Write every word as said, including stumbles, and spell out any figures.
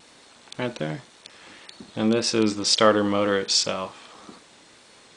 right there. And this is the starter motor itself.